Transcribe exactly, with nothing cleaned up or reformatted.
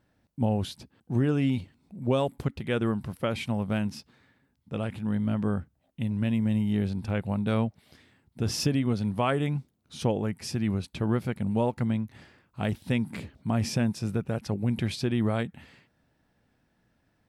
most really well put together and professional events that I can remember in many, many years in Taekwondo. The city was inviting. Salt Lake City was terrific and welcoming. I think my sense is that that's a winter city, right?